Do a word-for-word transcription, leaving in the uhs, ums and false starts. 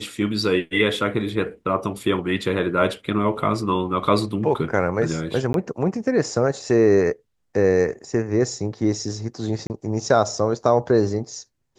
filmes aí e achar que eles retratam fielmente a realidade, porque não é o caso, não. Não é o caso Pô, nunca, cara, mas, mas aliás. é muito, muito interessante você, é, você ver assim, que esses ritos de inici- iniciação estavam presentes